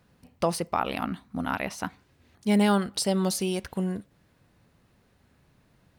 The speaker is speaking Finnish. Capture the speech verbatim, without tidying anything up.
tosi paljon mun arjessa. Ja ne on semmosia, että kun